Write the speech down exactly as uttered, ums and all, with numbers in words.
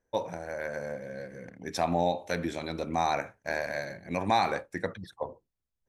Oh, eh, diciamo, hai bisogno del mare, eh, è normale, ti capisco.